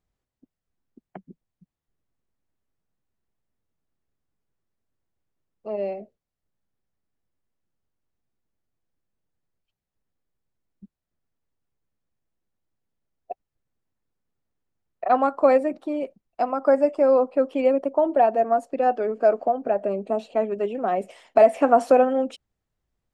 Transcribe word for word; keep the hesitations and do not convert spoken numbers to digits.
É. É uma coisa que é uma coisa que eu, que eu queria ter comprado, era um aspirador, eu quero comprar também, porque eu acho que ajuda demais. Parece que a vassoura não